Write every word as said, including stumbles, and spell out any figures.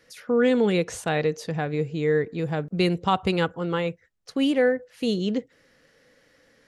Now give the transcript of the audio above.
Extremely excited to have you here. You have been popping up on my Twitter feed